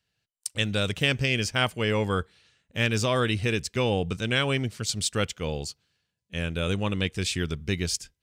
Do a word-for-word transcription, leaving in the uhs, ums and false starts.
And uh, the campaign is halfway over and has already hit its goal, but they're now aiming for some stretch goals. And uh, they want to make this year the biggest